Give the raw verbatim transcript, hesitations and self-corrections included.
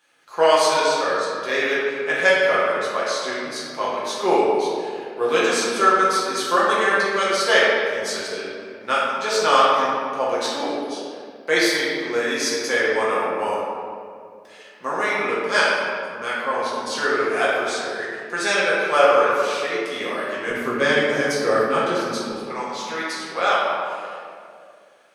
Crosses, Stars of David, and head coverings by students in public schools. Religious observance is firmly guaranteed by the state, insisted, not, just not in public schools. Basic laïcité one oh one. Marine Le Pen, Macron's conservative adversary, presented a clever and shaky argument for banning the headscarf not just in schools but on the streets as well.